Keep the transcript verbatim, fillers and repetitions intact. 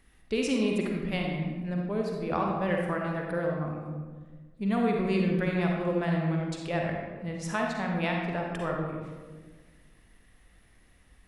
Daisy needs a companion, and the boys would be all the better for another girl among them. You know we believe in bringing up little men and women together, and it is high time we acted up to our belief.